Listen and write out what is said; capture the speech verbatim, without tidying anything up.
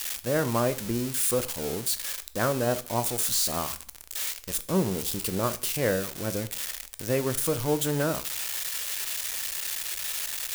There might be footholds down that awful facade. If only he could not care whether they were footholds or no.